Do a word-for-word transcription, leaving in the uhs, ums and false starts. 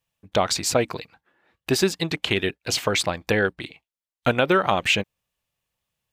doxycycline. This is indicated as first-line therapy. Another option